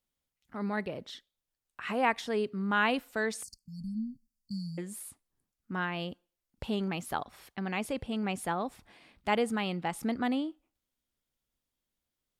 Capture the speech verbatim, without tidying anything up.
or mortgage, I actually, my first is my paying myself. And when I say paying myself, that is my investment money